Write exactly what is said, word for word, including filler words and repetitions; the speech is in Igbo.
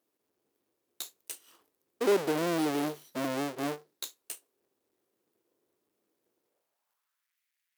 ọdọ mmiri na ugwu.